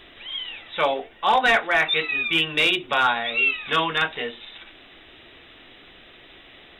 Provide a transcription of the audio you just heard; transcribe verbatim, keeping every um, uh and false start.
So all that racket is being made by, no, not this,